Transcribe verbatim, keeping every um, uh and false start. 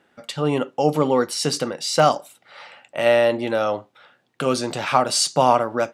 reptilian overlord system itself, and, you know, goes into how to spot a reptilian